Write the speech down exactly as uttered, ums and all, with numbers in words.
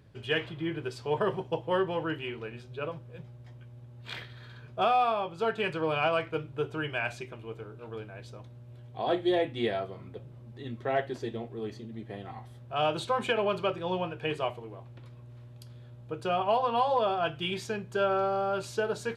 Subjected you to this horrible, horrible review, ladies and gentlemen. Oh, Zartan's a really. I like the the three masks he comes with are, are really nice though. I like the idea of them. The, in practice, they don't really seem to be paying off. Uh, the Storm Shadow one's about the only one that pays off really well. But uh, all in all, uh, a decent uh, set of six